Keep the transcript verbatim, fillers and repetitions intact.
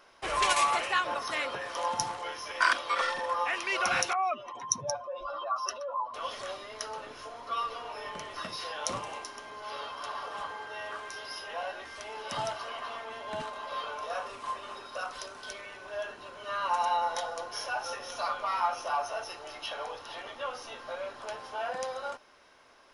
Ennemi dans la zone! Ça c'est sympa, ça, ça c'est une musique chaleureuse que j'aime bien aussi.